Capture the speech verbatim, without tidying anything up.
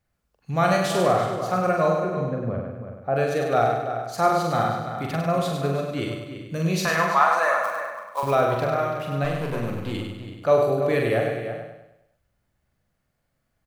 मानेकश'आ सांग्रांआव फैफिनदोंमोन आरो जेब्ला सार्जना बिथांनाव सोंदोंमोन दि नोंनि सायाव मा जायामोन, अब्ला बिथाङा फिननाय होदोंमोन दि गावखौ बेरेआ